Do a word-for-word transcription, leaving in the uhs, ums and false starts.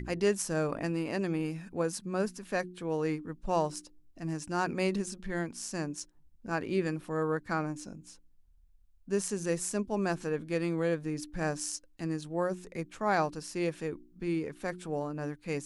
I did so, and the enemy was most effectually repulsed, and has not made his appearance since, not even for a reconnaissance. This is a simple method of getting rid of these pests, and is worth a trial to see if it be effectual in other cases.